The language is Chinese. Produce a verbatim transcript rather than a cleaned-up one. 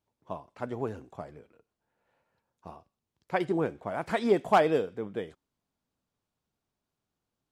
好、哦，他就会很快乐了。好、哦，他一定会很快乐，他越快乐，对不对？